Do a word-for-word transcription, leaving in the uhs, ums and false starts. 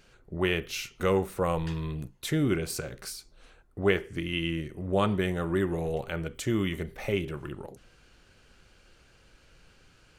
which go from two to six, with the one being a reroll and the two you can pay to reroll.